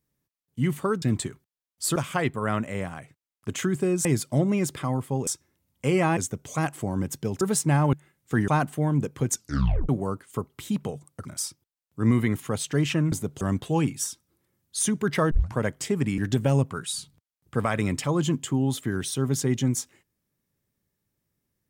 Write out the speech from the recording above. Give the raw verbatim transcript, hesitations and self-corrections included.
You've heard into sort of hype around A I. The truth is, is only as powerful as A I is the platform it's built. ServiceNow for your platform that puts to work for people. Removing frustration is the employees. Supercharge productivity your developers. Providing intelligent tools for your service agents